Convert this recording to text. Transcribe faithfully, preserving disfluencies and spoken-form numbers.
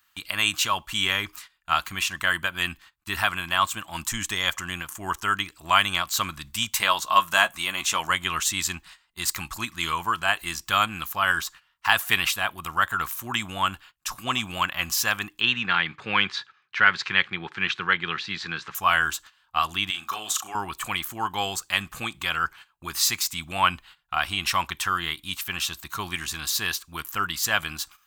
The N H L P A, uh, Commissioner Gary Bettman, did have an announcement on Tuesday afternoon at four thirty, lining out some of the details of that. The N H L regular season is completely over. That is done, and the Flyers have finished that with a record of forty-one, twenty-one, and seven, eighty-nine points. Travis Konechny will finish the regular season as the Flyers' uh, leading goal scorer with twenty-four goals and point getter with sixty-one. Uh, he and Sean Couturier each finished as the co-leaders in assists with thirty-sevens.